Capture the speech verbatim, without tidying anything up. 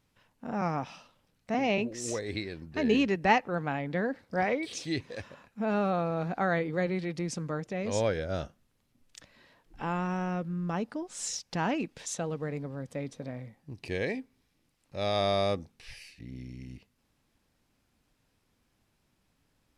Oh, thanks. Way in date. I needed that reminder, right? Yeah. Uh, all right, you ready to do some birthdays? Oh, yeah. Uh, Michael Stipe celebrating a birthday today. Okay. Uh,